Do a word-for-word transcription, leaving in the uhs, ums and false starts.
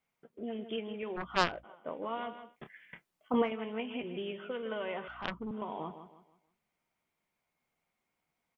ยังกินอยู่ค่ะ แต่ว่าทำไมมันไม่เห็นดีขึ้นเลยอะคะคุณหมอ